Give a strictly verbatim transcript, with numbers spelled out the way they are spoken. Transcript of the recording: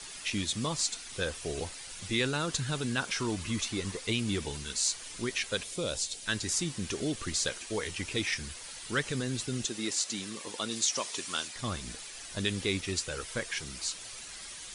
Shoes must, therefore, be allowed to have a natural beauty and amiableness, which, at first, antecedent to all precept or education, recommends them to the esteem of uninstructed mankind, and engages their affections.